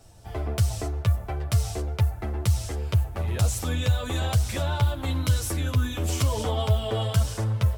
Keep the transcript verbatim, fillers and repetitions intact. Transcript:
Я стояв як камінь, не схилив чола.